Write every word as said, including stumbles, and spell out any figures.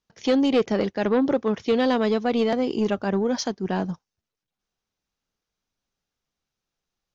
La acción directa del carbón proporciona la mayor variedad de hidrocarburos saturados.